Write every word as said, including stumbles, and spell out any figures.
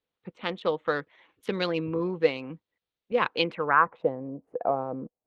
potential for some really moving, yeah, interactions, um